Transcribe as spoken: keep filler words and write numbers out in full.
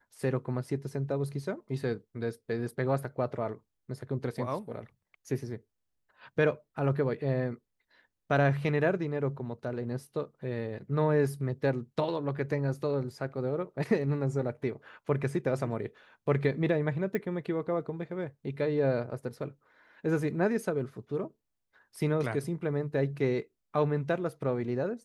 cero coma siete centavos quizá, y se despe- despegó hasta cuatro algo. Me saqué un trescientos Wow. por algo. Sí, sí, sí. Pero a lo que voy, eh, para generar dinero como tal en esto, eh, no es meter todo lo que tengas, todo el saco de oro en un solo activo, porque así te vas a morir. Porque, mira, imagínate que yo me equivocaba con B G B y caía hasta el suelo. Es decir, nadie sabe el futuro, sino es que Claro. simplemente hay que aumentar las probabilidades